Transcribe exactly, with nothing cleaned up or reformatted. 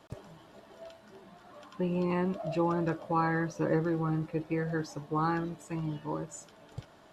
Leanne joined a choir so everyone could hear her sublime singing voice.